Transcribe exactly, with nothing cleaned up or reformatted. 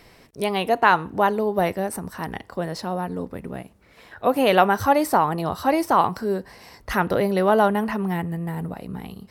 ยังไงก็ตามวาดรูปไว้ก็สำคัญอ่ะควรจะชอบวาดรูปไปด้วยโอเคเรามาข้อที่สองอันนี้ว่าข้อที่สองคือถามตัวเองเลยว่าเรานั่งทำงานนานๆไหวไหม